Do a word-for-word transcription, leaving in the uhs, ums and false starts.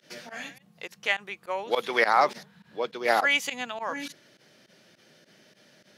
It can be ghost. What do we have? What do we have? Freezing an orb.